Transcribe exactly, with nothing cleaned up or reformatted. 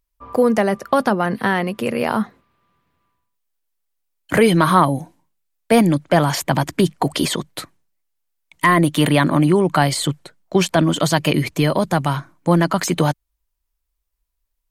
Kuuntelet Otavan äänikirjaa. Ryhmä Hau. Pennut pelastavat pikkukisut. Äänikirjan on julkaissut kustannusosakeyhtiö Otava vuonna kaksituhatta.